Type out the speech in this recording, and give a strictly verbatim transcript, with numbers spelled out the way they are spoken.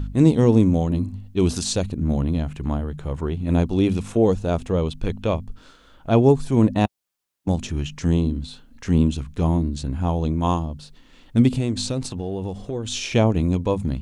In the early morning, it was the second morning after my recovery, and I believe the fourth after I was picked up, I woke through an tumultuous dreams, dreams of guns and howling mobs, and became sensible of a horse shouting above me.